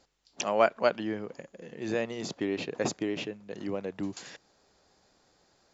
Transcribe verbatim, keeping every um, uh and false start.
or what what do you is there any inspiration aspiration that you wanna do